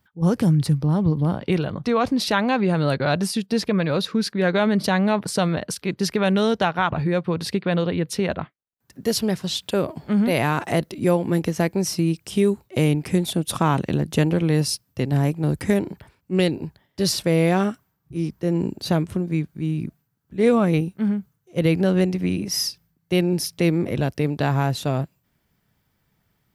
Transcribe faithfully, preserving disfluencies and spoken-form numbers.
welcome to bla bla bla, et eller andet. Det er jo også en genre, vi har med at gøre. Det, synes, det skal man jo også huske. Vi har at gøre med en genre, som skal, det skal være noget, der er rart at høre på. Det skal ikke være noget, der irriterer dig. Det, som jeg forstår, mm-hmm. det er, at jo, man kan sagtens sige, Q er en kønsneutral eller genderless. Den har ikke noget køn. Men desværre, i den samfund, vi, vi lever i, mm-hmm. er det ikke nødvendigvis den stemme, eller dem, der har så